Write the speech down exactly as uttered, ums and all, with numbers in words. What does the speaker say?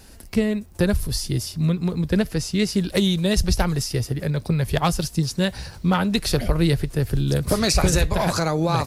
كان تنفس سياسي، متنفس سياسي لاي ناس باش تعمل السياسه، لان كنا في عصر استثناء ما عندكش الحريه في في فماش احزاب اخرى واضحه.